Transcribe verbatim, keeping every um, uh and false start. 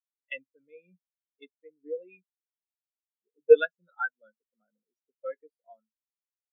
And for me, it's been really, the lesson that I've learned at the moment is to focus on